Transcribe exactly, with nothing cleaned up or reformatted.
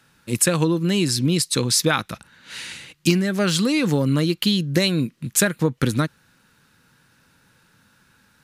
І це головний зміст цього свята. І неважливо, на який день церква призначена.